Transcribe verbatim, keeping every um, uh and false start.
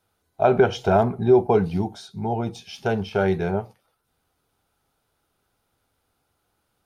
Halberstam, Leopold Dukes, Moritz Steinschneider.